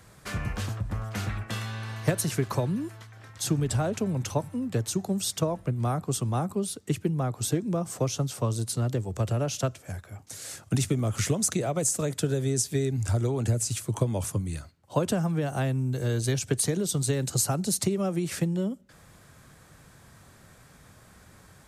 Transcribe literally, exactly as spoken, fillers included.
Herzlich willkommen zu Mit Haltung und Trocken, der Zukunftstalk mit Markus und Markus. Ich bin Markus Hilgenbach, Vorstandsvorsitzender der Wuppertaler Stadtwerke. Und ich bin Markus Schlomsky, Arbeitsdirektor der W S W. Hallo und herzlich willkommen auch von mir. Heute haben wir ein äh, sehr spezielles und sehr interessantes Thema, wie ich finde.